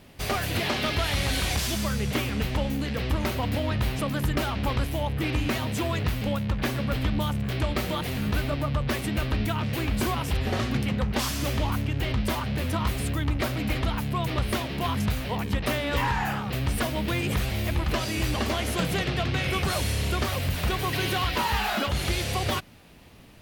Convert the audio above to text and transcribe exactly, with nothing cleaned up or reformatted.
Burn it down if only to prove my point. So listen up on this fourth P D L joint. Point the finger if you must, don't bust. Live the revelation of the God we trust. We can to rock the walk and then talk the talk. Screaming everyday life from a soapbox. Are you down? Yeah! So are we. Everybody in the place, listen to me. The roof, the roof, the roof is on. Oh! No need for my